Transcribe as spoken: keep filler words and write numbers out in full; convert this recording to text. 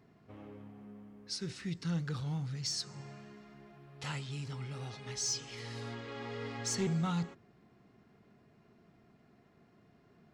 Ce fut un grand vaisseau, taillé dans l'or massif. Ses mâts